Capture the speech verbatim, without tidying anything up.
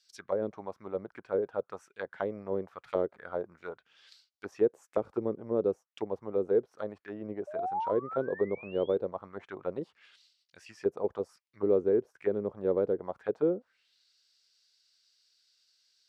F C Bayern Thomas Müller mitgeteilt hat, dass er keinen neuen Vertrag erhalten wird. Bis jetzt dachte man immer, dass Thomas Müller selbst eigentlich derjenige ist, der das entscheiden kann, ob er noch ein Jahr weitermachen möchte oder nicht. Es hieß jetzt auch, dass Müller selbst gerne noch ein Jahr weitergemacht hätte.